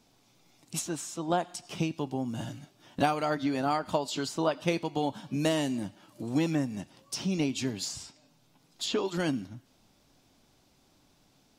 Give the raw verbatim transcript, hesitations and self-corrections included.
He says, select capable men. And I would argue in our culture, select capable men, women, teenagers, children.